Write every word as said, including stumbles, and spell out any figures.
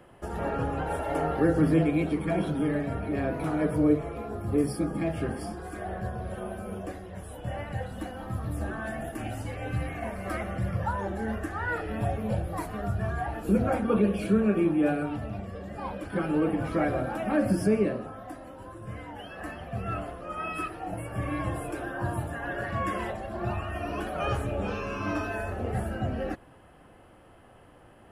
Representing education here in uh, Kaiapoi is Saint Patrick's. Look like looking Trinity, uh, kind of looking trailer. Nice to see you.